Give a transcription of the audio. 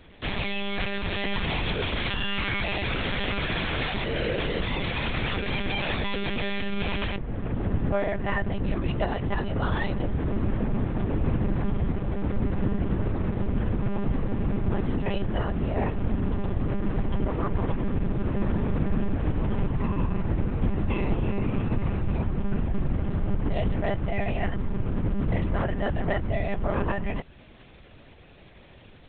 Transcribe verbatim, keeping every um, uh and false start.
We're passing Eureka County line. Bunch of trains out here. There's a rest area. There's not another rest area for one hundred.